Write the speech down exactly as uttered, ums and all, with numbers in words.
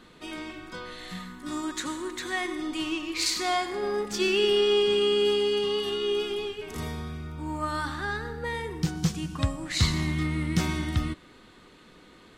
露出春的生机，我们的故事。